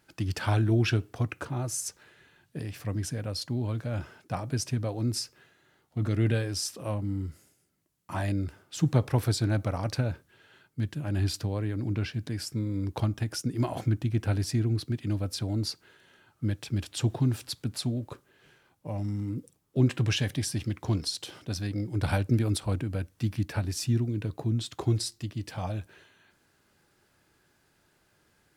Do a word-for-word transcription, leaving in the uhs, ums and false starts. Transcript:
Digitalloge Podcasts. Ich freue mich sehr, dass du, Holger, da bist hier bei uns. Holger Röder ist ähm, ein super professioneller Berater mit einer Historie und unterschiedlichsten Kontexten, immer auch mit Digitalisierungs-, mit Innovations-, mit, mit Zukunftsbezug. Ähm, und du beschäftigst dich mit Kunst. Deswegen unterhalten wir uns heute über Digitalisierung in der Kunst, Kunst digital.